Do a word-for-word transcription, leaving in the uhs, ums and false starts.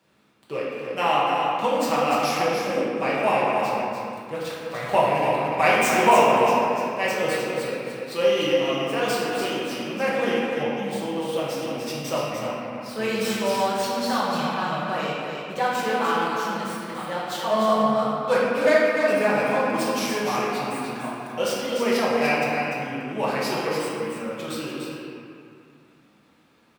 对，那通常啊，全副白话文，不要讲白话文，白直话文，大概是二十五岁，所以呃，你在二十五岁以前，那对广义说都算是一种青少年。所以说，青少年他们会比较缺乏理性的思考，比较超前吗？对，应该不能这样讲，他们不是缺乏理性的思考，而是因为像我刚才讲，你如果还是会属于就是。